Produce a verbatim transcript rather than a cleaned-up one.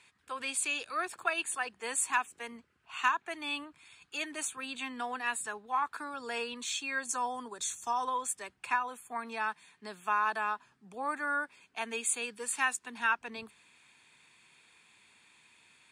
So they say earthquakes like this have been happening in this region known as the Walker Lane Shear Zone, which follows the California-Nevada border. And they say this has been happening